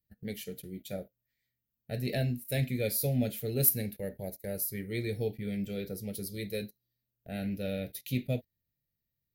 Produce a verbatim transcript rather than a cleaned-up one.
make sure to reach out. At the end, thank you guys so much for listening to our podcast. We really hope you enjoy it as much as we did. And uh, to keep up